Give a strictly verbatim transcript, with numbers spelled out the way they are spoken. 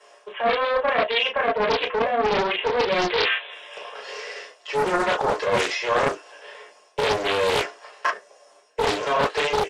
Saludos para ti y para todo el equipo de Audiovisual Brillantes. Yo veo una contradicción en eh, el norte